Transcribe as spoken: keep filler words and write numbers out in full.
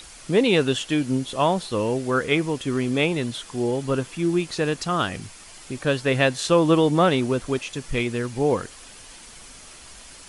Many of the students also were able to remain in school but a few weeks at a time, because they had so little money with which to pay their board.